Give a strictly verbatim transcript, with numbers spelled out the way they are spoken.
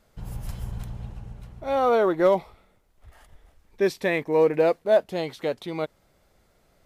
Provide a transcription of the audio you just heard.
Oh, there we go. This tank loaded up. That tank's got too much.